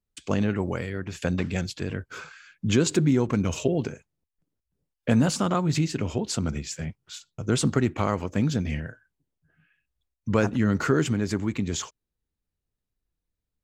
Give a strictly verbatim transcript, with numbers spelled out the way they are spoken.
explain it away or defend against it, or just to be open to hold it. And that's not always easy to hold some of these things. There's some pretty powerful things in here. But your encouragement is if we can just